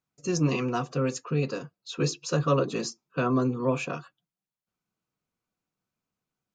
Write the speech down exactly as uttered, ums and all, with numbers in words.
It is named after its creator, Swiss psychologist Hermann Rorschach.